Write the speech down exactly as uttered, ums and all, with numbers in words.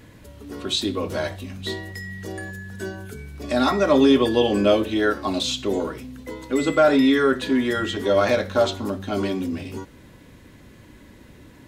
for Sebo vacuums. And I'm going to leave a little note here on a story. It was about a year or two years ago. I had a customer come in to me.